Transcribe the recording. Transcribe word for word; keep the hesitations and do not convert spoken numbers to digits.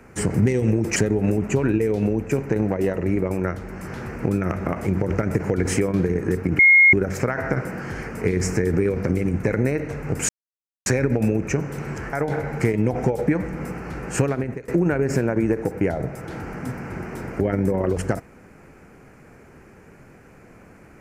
Veo mucho, observo mucho, leo mucho, tengo ahí arriba una, una importante colección de, de pintura abstracta, este, veo también internet, observo mucho. Claro que no copio, solamente una vez en la vida he copiado, cuando a los